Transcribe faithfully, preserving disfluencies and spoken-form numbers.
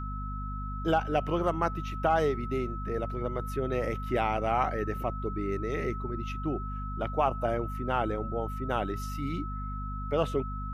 La, la programmaticità è evidente, la programmazione è chiara ed è fatto bene, e come dici tu, la quarta è un finale, è un buon finale, sì, però sono